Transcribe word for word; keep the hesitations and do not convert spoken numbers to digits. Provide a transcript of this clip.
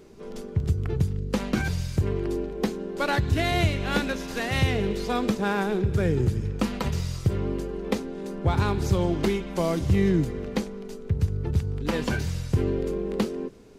But I can't understand sometimes, baby, why I'm so weak for you. Listen,